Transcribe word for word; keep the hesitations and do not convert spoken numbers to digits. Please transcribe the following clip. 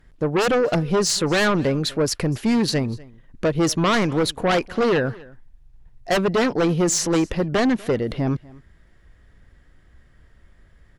The riddle of his surroundings was confusing, but his mind was quite clear. Evidently his sleep had benefited him.